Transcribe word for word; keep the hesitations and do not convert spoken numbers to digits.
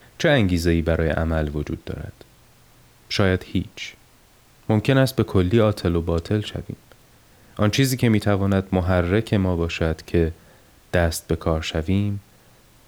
چه انگیزه‌ای برای عمل وجود دارد؟ شاید هیچ. ممکن است به کلی عاطل و باطل شویم. آن چیزی که میتواند محرک ما باشد که دست به کار شویم،